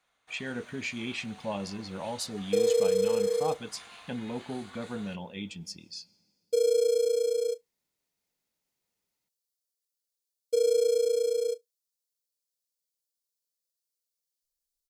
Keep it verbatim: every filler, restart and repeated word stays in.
Shared appreciation clauses are also used by non-profits and local governmental agencies.